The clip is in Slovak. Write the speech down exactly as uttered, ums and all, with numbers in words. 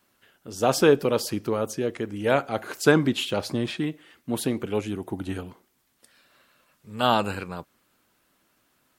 Zase je to raz situácia, kedy ja, ak chcem byť šťastnejší, musím priložiť ruku k dielu. Nádherná.